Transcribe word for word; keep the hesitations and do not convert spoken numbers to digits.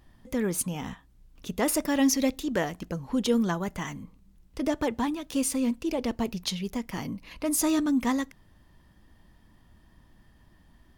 Terusnya, kita sekarang sudah tiba di penghujung lawatan. Terdapat banyak kisah yang tidak dapat diceritakan dan saya menggalak